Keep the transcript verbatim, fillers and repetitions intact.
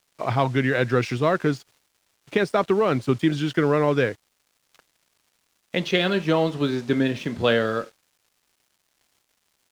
how good your edge rushers are because you can't stop the run. So teams are just going to run all day. And Chandler Jones was a diminishing player